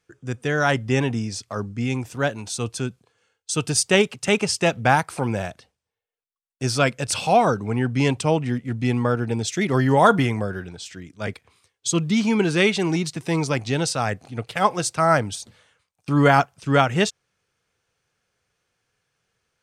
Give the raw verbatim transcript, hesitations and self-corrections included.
that their identities are being threatened. So to so to take take a step back from that is like, it's hard when you're being told you're you're being murdered in the street, or you are being murdered in the street. Like, so dehumanization leads to things like genocide, you know, countless times throughout throughout history.